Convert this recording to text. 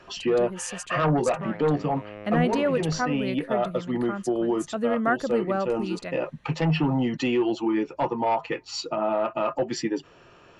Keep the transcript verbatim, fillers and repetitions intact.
His sister how will that be built on? An and idea which probably see, occurred to uh, him as we move forward of the remarkably uh, well pleased of, uh, potential new deals with other markets. Uh, uh, obviously, there's